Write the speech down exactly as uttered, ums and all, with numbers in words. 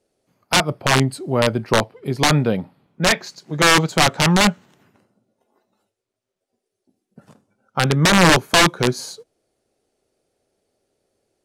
at the point where the drop is landing. Next, we go over to our camera, and in manual focus,